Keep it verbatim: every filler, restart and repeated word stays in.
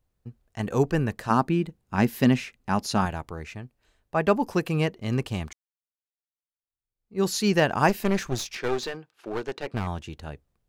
and open the copied iFinish outside operation by double-clicking it in the CAM tree. You'll see that iFinish was chosen for the technology type.